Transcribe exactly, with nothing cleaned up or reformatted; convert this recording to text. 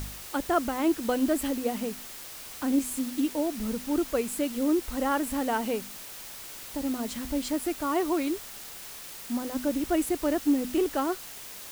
आता बँक बंद झाली आहे आणि सीईओ भरपूर पैसे घेऊन फरार झाला आहे. तर माझ्या पैशाचे काय होईल? मला कधी पैसे परत मिळतील का?